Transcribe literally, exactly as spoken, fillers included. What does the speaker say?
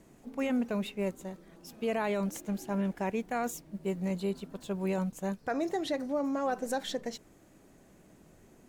Kupujemy tą świecę, wspierając tym samym Caritas, biedne dzieci potrzebujące. Pamiętam, że jak byłam mała, to zawsze ta